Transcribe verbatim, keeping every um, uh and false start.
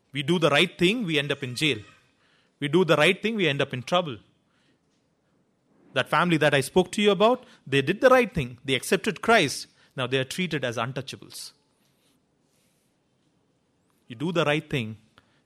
We do the right thing, we end up in jail. We do the right thing, we end up in trouble. That family that I spoke to you about, they did the right thing. They accepted Christ. Now they are treated as untouchables. You do the right thing,